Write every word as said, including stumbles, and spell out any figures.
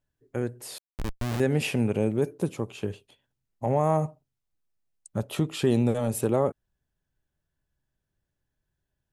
Evet, demişimdir elbette çok şey. Ama ya Türk şeyinde mesela